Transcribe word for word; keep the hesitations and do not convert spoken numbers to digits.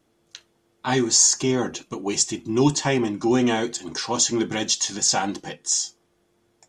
I was scared but wasted no time in going out and crossing the bridge to the sandpits.